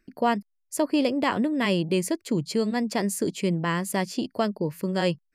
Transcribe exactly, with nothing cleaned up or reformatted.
quan sau khi lãnh đạo nước này đề xuất chủ trương ngăn chặn sự truyền bá giá trị quan của phương Tây.